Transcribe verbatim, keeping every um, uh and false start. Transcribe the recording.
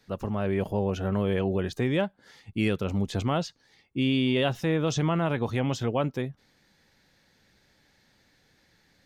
plataforma de videojuegos en la nube Google Stadia y de otras muchas más. Y hace dos semanas recogíamos el guante